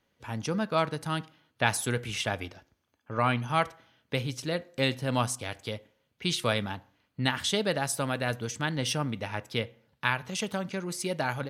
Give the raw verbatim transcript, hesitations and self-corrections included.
پنجم گارد تانک دستور پیشروی داد. راینهارت به هیتلر التماس کرد که پیشوای من، نقشه به دست آمده از دشمن نشان می‌دهد که ارتش تانک روسیه در حال